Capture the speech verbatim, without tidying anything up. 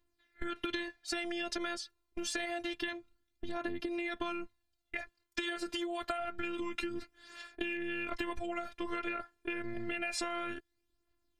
Hørte du det, sagde Mira til Mads. Nu sagde han det igen. Jeg er da ikke en nærbolle. Ja, det er altså de ord, der er blevet udgivet. Øh, og det var Pola, du hørte her. Øh, men altså...